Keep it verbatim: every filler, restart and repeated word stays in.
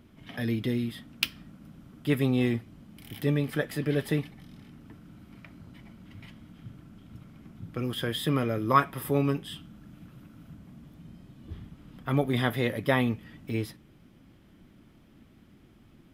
L E Ds, giving you the dimming flexibility, but also similar light performance. And what we have here again is